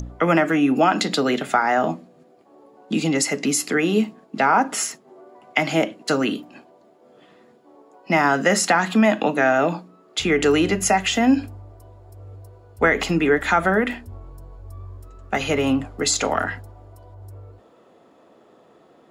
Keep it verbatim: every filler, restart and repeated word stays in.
or whenever you want to delete a file, you can just hit these three dots and hit delete. Now this document will go to your deleted section where it can be recovered by hitting restore.